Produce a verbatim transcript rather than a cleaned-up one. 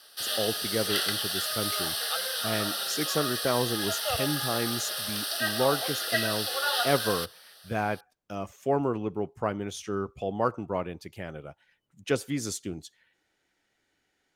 altogether into this country, and six hundred thousand was ten times the largest amount ever that uh, former Liberal Prime Minister Paul Martin brought into Canada, just visa students.